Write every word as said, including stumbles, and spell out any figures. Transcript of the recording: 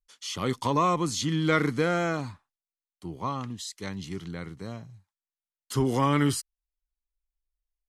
Шайқалабыз жилләрдә, туган үскән җирләрдә. Туган үскән